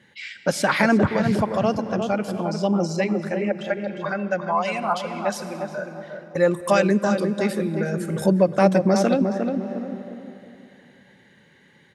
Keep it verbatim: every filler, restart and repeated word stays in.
بس احيانا بتبقى في فقرات انت مش عارف تنظمها ازاي وتخليها بشكل مهندم معين عشان يناسب الالقاء اللي انت هتلقيه في في الخطبه بتاعتك مثلا.